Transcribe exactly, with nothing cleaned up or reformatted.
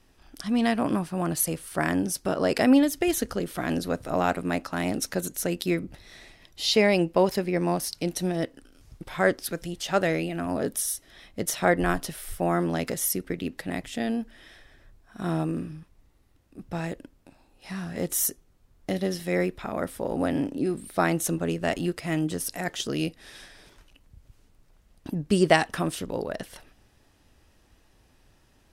I mean, I don't know if I want to say friends, but like, I mean, it's basically friends with a lot of my clients, because it's like you're sharing both of your most intimate parts with each other, you know. It's it's hard not to form like a super deep connection. Um, but yeah, it's it is very powerful when you find somebody that you can just actually be that comfortable with.